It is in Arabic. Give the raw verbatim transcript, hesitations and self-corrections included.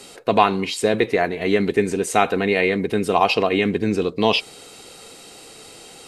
طبعا مش ثابت، يعني ايام بتنزل الساعه تمانية، ايام بتنزل عشرة، ايام بتنزل اتناشر.